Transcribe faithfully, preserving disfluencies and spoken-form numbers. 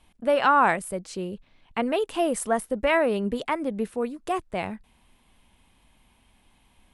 "They are," said she, "and make haste lest the burying be ended before you get there."